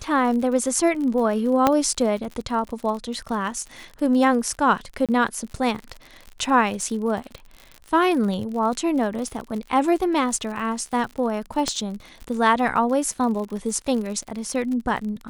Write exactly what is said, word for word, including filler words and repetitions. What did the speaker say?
time there was a certain boy who always stood at the top of Walter's class, whom young Scott could not supplant, try as he would. Finally, Walter noticed that whenever the master asked that boy a question, the latter always fumbled with his fingers at a certain button